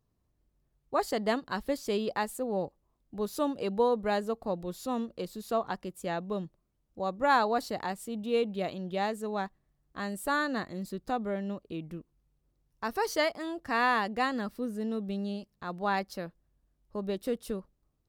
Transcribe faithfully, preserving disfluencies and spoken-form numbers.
Wɔhyɛ dɛm afahyɛ yi ase wɔ bosom Ebɔw-Bra-dze kɔ bosom Asusɔw Akatiabam wɔ bere a wɔhyɛ ase duadua nduadzewa ansaana nsutɔber no edu. Afahyɛ nkaa a Ghanafo dzi no bi nye Aboakyer, Hobetwotwo,